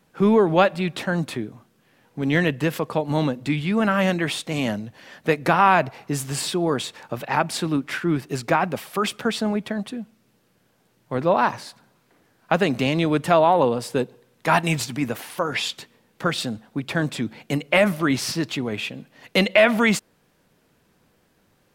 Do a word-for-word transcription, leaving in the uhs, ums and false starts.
Who or what do you turn to when you're in a difficult moment? Do you and I understand that God is the source of absolute truth? Is God the first person we turn to or the last? I think Daniel would tell all of us that God needs to be the first person we turn to in every situation, in every